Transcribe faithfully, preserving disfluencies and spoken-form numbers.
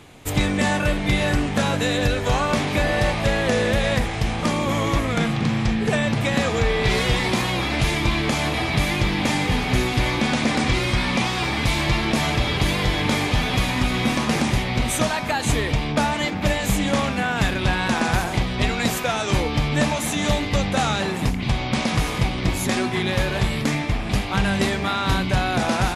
Es que me arrepienta del boquete, uh, del que huí. Puso la calle para impresionarla en un estado de emoción total. Cero killer, a nadie mata.